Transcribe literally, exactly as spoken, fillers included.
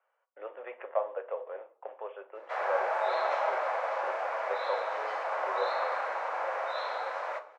Ludwig van Beethoven compose dodici variazioni su Beethoven.